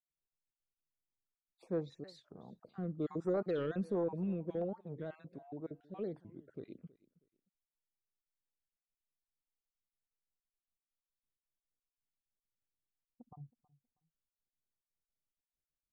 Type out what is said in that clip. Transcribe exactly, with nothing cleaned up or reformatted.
确实是啊。看，比如说给人做木工，应该读个 college 就可以了。